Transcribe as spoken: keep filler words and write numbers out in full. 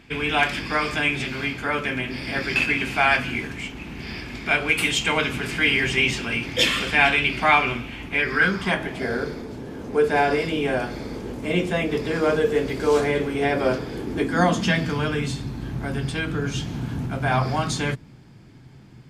We like to grow things and regrow them in every three to five years. But we can store them for three years easily without any problem at room temperature, without any uh, anything to do other than to go ahead. We have a, the girls check the lilies or the tubers about once every